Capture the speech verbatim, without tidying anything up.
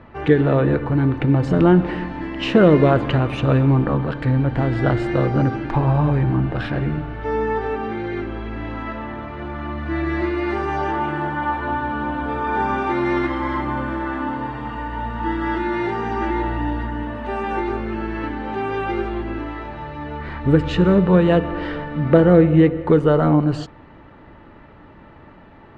گلایه کنم که مثلا چرا باید کفش‌هایمان را به قیمت از دست دادن پاهایمان بخریم؟ و چرا باید برای یک گذران